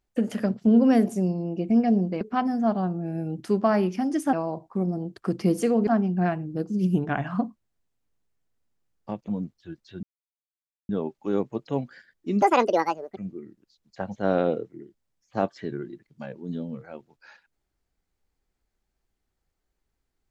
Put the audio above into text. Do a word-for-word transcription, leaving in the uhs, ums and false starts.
근데 잠깐 궁금해진 게 생겼는데 파는 사람은 두바이 현지 사요. 그러면 그 돼지고기 사람인가요? 아니면 외국인인가요? 밥은 저- 전혀 없고요. 보통 인도 사람들이 와가지고 그런 걸 장사를 사업체를 이렇게 많이 운영을 하고